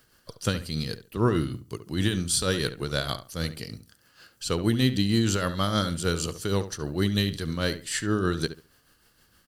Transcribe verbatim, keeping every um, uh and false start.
thinking it through, but we didn't say it without thinking. So we need to use our minds as a filter. We need to make sure that